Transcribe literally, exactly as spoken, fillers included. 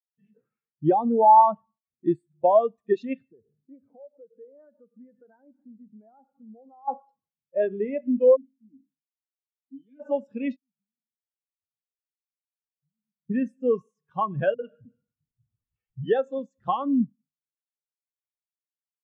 Januar ist bald Geschichte. Ich hoffe sehr, dass wir bereits in diesem ersten Monat erleben durften. Jesus Christus. Christus kann helfen. Jesus kann